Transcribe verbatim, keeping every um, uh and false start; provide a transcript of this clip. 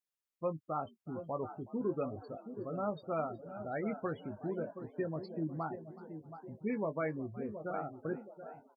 fantástico para o futuro da nação. Balança da infraestrutura e tema climático. O clima vai nos deixar